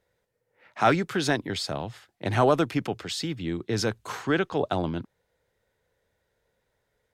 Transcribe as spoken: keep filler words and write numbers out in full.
How you present yourself and how other people perceive you is a critical element